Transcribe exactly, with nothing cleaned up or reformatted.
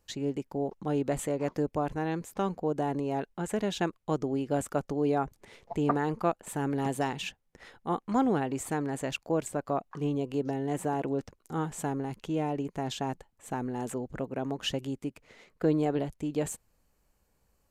Ildikó, mai beszélgető partnerem Stankó Dániel, az er es em adóigazgatója. Témánk a számlázás. A manuális számlázás korszaka lényegében lezárult, a számlák kiállítását számlázó programok segítik. Könnyebb lett így a